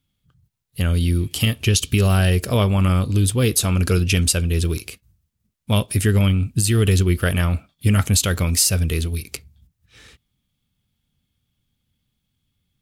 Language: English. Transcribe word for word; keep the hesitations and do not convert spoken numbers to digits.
You know, you can't just be like, oh, I want to lose weight, so I'm going to go to the gym seven days a week. Well, if you're going zero days a week right now, you're not going to start going seven days a week.